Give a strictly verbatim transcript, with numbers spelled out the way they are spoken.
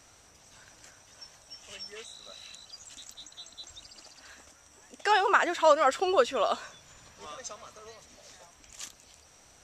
噎死了！刚有马就朝我那边冲过去了。我那小马在路上。